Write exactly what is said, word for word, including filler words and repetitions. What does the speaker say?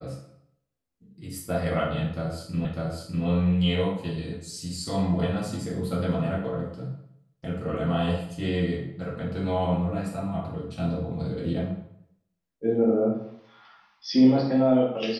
estas herramientas, nuevas. No niego que sí son buenas si se usan de manera correcta. El problema es que de repente no, no las estamos aprovechando como deberían. Es verdad. Sí, más que nada me parece